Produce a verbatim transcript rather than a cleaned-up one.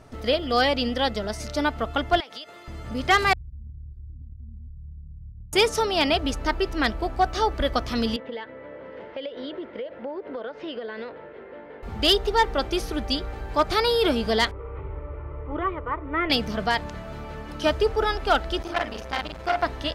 lower Indra जलसेचन प्रकल्प लगी भिटामार से समय ने विस्थापित मान को कथा उपरे कथा मिली थिला हेले ई भितरे बहुत बरस हे गलानो देइथिबार प्रतिश्रुति कथा नहीं रही गला पूरा हेबार ना नहीं धरबार क्षतिपूरण के अटकी थिबार विस्थापित कर पाके